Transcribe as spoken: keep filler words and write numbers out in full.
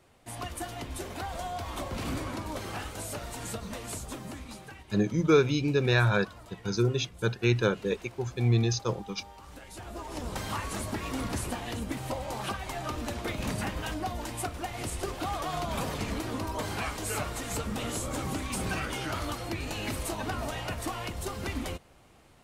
Eine überwiegende Mehrheit der persönlichen Vertreter der Ecofin-Minister unterstützt.